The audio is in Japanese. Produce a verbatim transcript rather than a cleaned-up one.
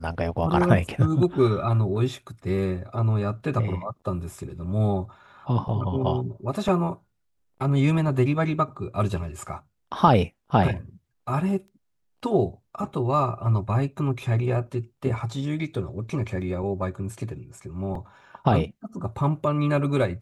なんかよくわからそれがすないけど。ごく、あの、美味しくて、あの、やってた頃があええ。ったんですけれども、はあはあはあの、私、あの、あの、有名なデリバリーバッグあるじゃないですか。はい、ははい。い。あれと、あとは、あの、バイクのキャリアって言って、はちじゅうリットルの大きなキャリアをバイクにつけてるんですけども、あの、はい。やつがパンパンになるぐらい